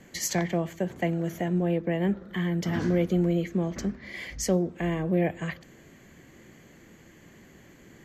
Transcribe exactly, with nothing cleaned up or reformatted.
To start off the thing with um, Moya Brennan and uh, Meridian Weenie from Malton. So uh, we're active.